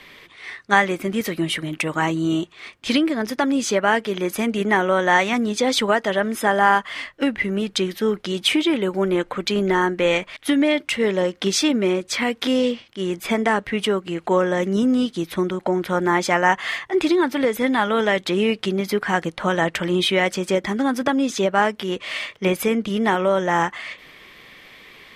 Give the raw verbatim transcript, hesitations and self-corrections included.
nga le zen di zo yong shu gen zhe ga yin ti ring gen zu dam ni xie ba ge le zen di na lo la ya ni jia shu ga da ram sa la u pu mi zhi zu gi chu ri le gu ne ku ji nan be zu me chui le gi xi me cha gi gi chen da pu jo gi go le ni ni gi cong du gong cho na xia la an ti ring zu le zen na lo la zhe yu gi ni zu ka ge to la cho lin xue a che che tan dong zu dam ni xie ba ge le zen di na lo la